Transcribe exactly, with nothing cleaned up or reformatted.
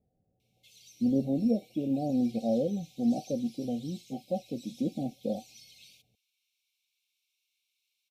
Il évolue actuellement en Israël au Maccabi Tel Aviv au poste de défenseur.